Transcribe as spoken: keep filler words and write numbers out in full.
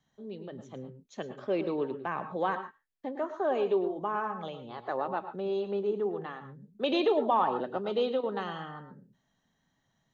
เรื่องนี้เหมือนฉันฉันเคยดูหรือเปล่าเพราะว่าฉันก็เคยดูบ้างอะไรอย่างเงี้ยแต่ว่าแบบไม่ไม่ได้ดูนานไม่ได้ดูบ่อยแล้วก็ไม่ได้ดูนาน